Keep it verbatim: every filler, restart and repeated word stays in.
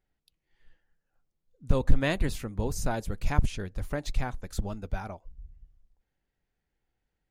Though commanders from both sides were captured, the French Catholics won the battle.